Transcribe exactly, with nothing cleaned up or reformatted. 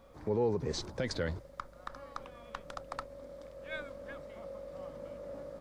Well, all the best. Thanks, Terry.